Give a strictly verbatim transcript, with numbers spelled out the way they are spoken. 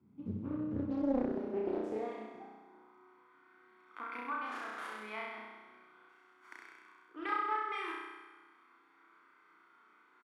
Pokémon es obsidiana. ¡No mames!